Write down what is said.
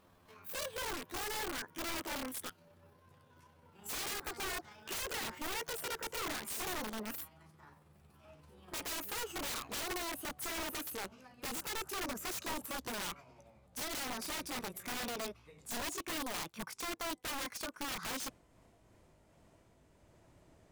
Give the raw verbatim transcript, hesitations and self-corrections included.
水兵の提言も取られていました。将来的に解除を不要とすることも視野に入れます。また政府が来年設置を目指すデジタル庁の組織については、従来の省庁で使われる事務次官や局長といった役職を廃止